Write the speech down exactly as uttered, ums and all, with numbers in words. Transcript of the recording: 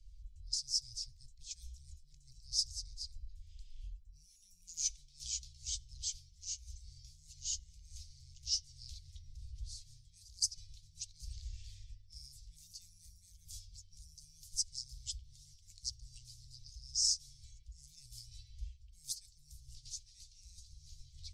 ассоциация, как печатный орган ассоциации. Но немножечко дальше, больше, дальше, больше мы решили расширять эту сферу деятельности, потому что превентивные меры нам давно подсказали, что не только с бомжами надо, а с явлением. То есть это могут быть сплетни, это могут быть